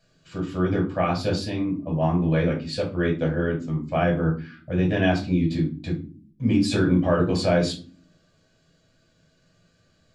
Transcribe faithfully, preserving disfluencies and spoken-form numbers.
for further processing along the way? Like you separate the herd from fiber, are they then asking you to, to meet certain particle size